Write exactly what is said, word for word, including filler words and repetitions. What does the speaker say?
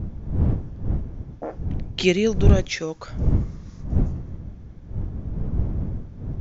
кирилл дурачок